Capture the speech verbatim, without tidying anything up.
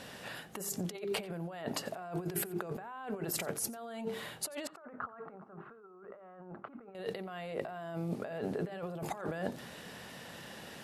this date came and went. Uh, would the food go bad? Would it start smelling? So I just started collecting some food and keeping it in my, um, uh, then it was an apartment.